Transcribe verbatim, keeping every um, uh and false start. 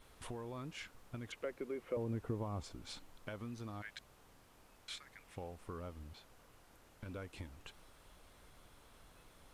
For lunch, unexpectedly fell into crevasses. Evans and I t second fall for Evans. And I can't.